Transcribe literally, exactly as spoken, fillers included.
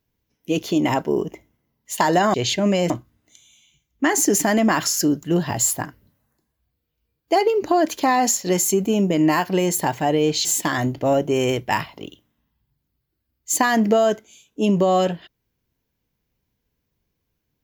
یکی نبود. سلام، ششم. من سوسن مقصودلو هستم. در این پادکست رسیدیم به نقل سفر سندباد بحری. سندباد این بار